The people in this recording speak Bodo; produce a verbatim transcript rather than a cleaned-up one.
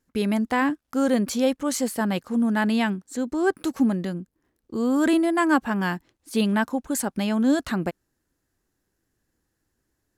पेमेन्टआ गोरोन्थियै प्रसेस जानायखौ नुनानै आं जोबोद दुखु मोनदों। ओरैनो नाङा फाङा जेंनाखौ फोसाबनायावनो थांबाय।